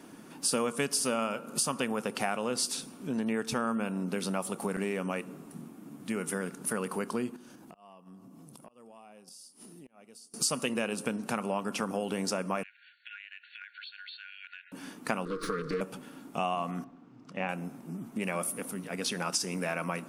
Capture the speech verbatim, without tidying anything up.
So if it's uh, something with a catalyst in the near term and there's enough liquidity, I might do it very fairly quickly. Um, otherwise, you know, I guess something that has been kind of longer term holdings, I might buy it at five percent or so and then kind of look for a dip. Um, and, you know, if, if I guess you're not seeing that, I might